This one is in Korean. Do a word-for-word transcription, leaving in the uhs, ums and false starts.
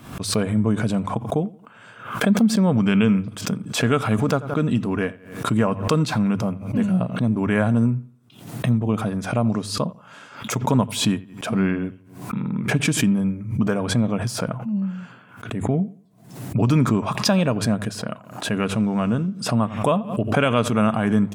로서의 행복이 가장 컸고, 팬텀 싱어 무대는 어쨌든 제가 갈고 닦은 이 노래, 그게 어떤 장르든 음. 내가 그냥 노래하는 행복을 가진 사람으로서 조건 없이 저를 음, 펼칠 수 있는 무대라고 생각을 했어요. 음. 그리고 모든 그 확장이라고 생각했어요. 제가 전공하는 성악과 오페라 가수라는 아이덴티티